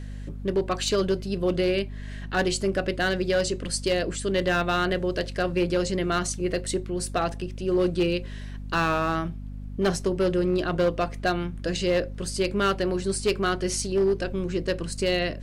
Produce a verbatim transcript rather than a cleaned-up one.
Nebo pak šel do té vody a když ten kapitán viděl, že prostě už to nedává, nebo taťka věděl, že nemá síly, tak připlul zpátky k té lodi a nastoupil do ní a byl pak tam. Takže prostě jak máte možnosti, jak máte sílu, tak můžete prostě